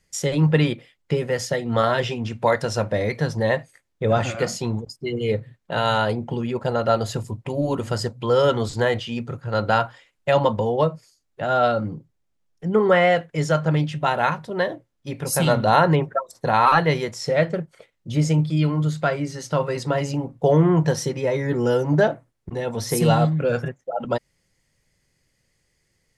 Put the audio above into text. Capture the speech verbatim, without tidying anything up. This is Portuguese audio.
sempre teve essa imagem de portas abertas, né? Eu acho que Aham. assim, você ah, incluir o Canadá no seu futuro, fazer planos, né, de ir para o Canadá é uma boa. Ah, não é exatamente barato, né? Ir para o Sim. Canadá, nem para a Austrália e etcétera. Dizem que um dos países talvez mais em conta seria a Irlanda, né? Você ir lá Sim. para esse lado